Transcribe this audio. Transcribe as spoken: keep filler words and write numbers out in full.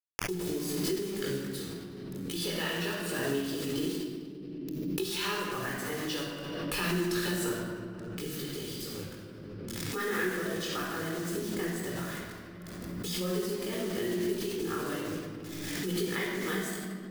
Große Tritt. Ich hätte einen Job für ein Mädchen wie dich. Ich habe bereits einen Job. Kein Interesse, giftete ich zurück. Meine Antwort entsprach allerdings nicht ganz der Wahrheit. Ich wollte so gerne mit Aktivitäten arbeiten. Mit den alten Meistern.